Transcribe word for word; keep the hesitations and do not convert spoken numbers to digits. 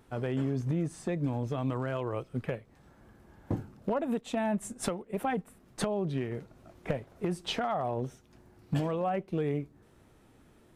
Uh, they use these signals on the railroad. Okay. What are the chances? So if I told you, okay, is Charles more likely